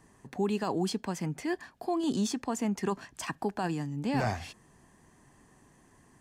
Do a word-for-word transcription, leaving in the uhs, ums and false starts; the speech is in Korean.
보리가 오십 퍼센트, 콩이 이십 퍼센트로 잡곡밥이었는데요. 네.